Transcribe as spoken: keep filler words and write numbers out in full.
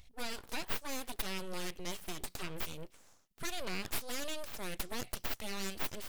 Well, that's where the download method comes in. Pretty much learning through direct experience and